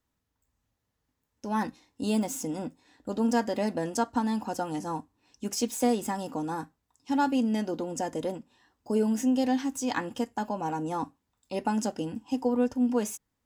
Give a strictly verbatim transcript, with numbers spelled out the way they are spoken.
또한 이엔에스는 노동자들을 면접하는 과정에서 육십 세 이상이거나 혈압이 있는 노동자들은 고용 승계를 하지 않겠다고 말하며 일방적인 해고를 통보했습니다.